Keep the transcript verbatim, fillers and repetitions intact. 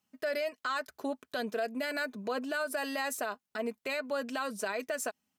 तरेन आज खूब तंत्रज्ञानांत बदलाव जाल्ले आसा आनी ते बदलाव जायत आसा.